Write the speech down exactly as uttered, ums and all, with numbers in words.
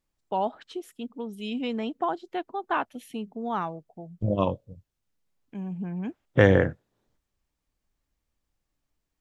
fortes, que inclusive nem pode ter contato assim com o álcool. Com álcool. Uhum. É,